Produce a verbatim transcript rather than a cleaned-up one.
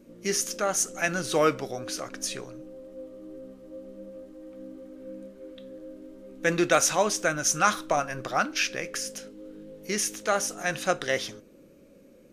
ist das eine Säuberungsaktion. Wenn du das Haus deines Nachbarn in Brand steckst, ist das ein Verbrechen.